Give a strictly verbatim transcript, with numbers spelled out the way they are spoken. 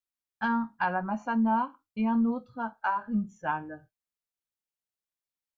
un à La Massana et un autre à Arinsal.